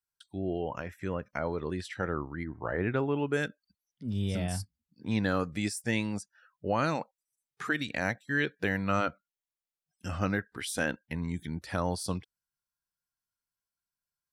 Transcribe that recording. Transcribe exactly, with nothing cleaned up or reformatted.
school, I feel like I would at least try to rewrite it a little bit. Yeah. Since, you know, these things, while pretty accurate, they're not one hundred percent, and you can tell some